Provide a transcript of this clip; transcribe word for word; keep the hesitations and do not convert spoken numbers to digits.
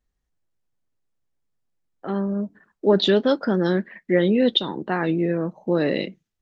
嗯，我觉得可能人越长大越会